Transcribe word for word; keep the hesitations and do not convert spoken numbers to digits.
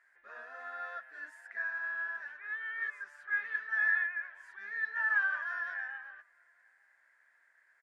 Above the sky, it's a sweet life, sweet life.